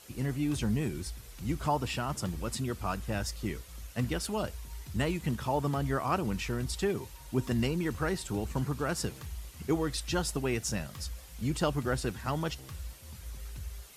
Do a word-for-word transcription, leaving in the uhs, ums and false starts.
The interviews or news, you call the shots on what's in your podcast queue. And guess what? Now you can call them on your auto insurance too, with the Name Your Price tool from Progressive. It works just the way it sounds. You tell Progressive how much